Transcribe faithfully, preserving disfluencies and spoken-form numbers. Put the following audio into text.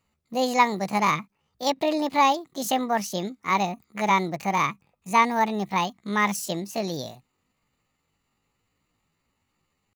दैज्लां बोथोरा एप्रिलनिफ्राय दिसेम्बरसिम आरो गोरान बोथोरा जानुवारिनिफ्राय मार्चसिम सोलियो।